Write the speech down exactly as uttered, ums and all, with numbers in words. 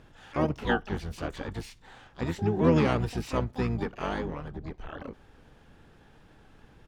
all the characters and such. I just, I just knew early on this is something that I wanted to be a part of.